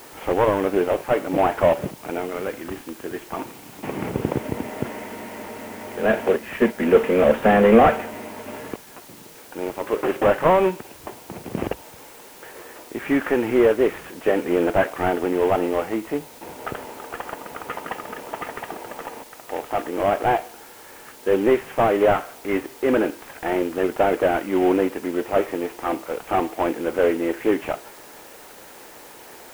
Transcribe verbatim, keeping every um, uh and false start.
So what I'm going to do is I'll take the mic off and I'm going to let you listen to this pump. So that's what it should be looking or sounding like. And then if I put this back on, if you can hear this gently in the background when you're running your heating, or something like that, then this failure is imminent, and there's no doubt you will need to be replacing this pump at some point in the very near future.